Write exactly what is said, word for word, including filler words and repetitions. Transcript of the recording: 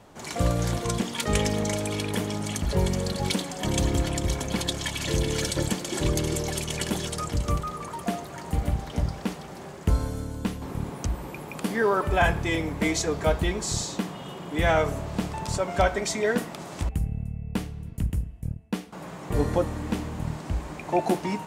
Here we're planting basil cuttings. We have some cuttings here. We'll put coco peat.